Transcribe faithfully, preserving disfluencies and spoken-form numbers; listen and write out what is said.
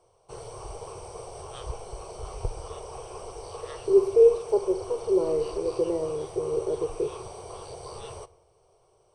The estranged couple compromised on the demands of the other patient.